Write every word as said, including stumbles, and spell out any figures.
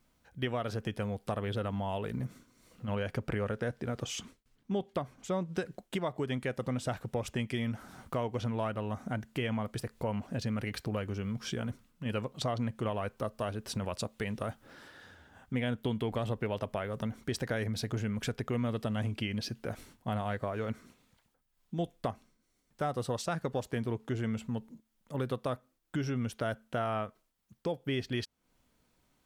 diversetit ja muut tarvii saada maaliin, niin ne oli ehkä prioriteettina tuossa. Mutta se on te- kiva kuitenkin, että tuonne sähköpostiinkin Kaukosen laidalla at gmail piste com esimerkiksi tulee kysymyksiä, niin niitä saa sinne kyllä laittaa tai sitten sinne WhatsAppiin tai mikä nyt tuntuukaan sopivalta paikalta, niin pistäkää ihmeessä kysymykset, että kyllä me otetaan näihin kiinni sitten aina aika ajoin. Mutta tämä taisi olla sähköpostiin tullut kysymys, mutta oli tota kysymystä, että top viisi lista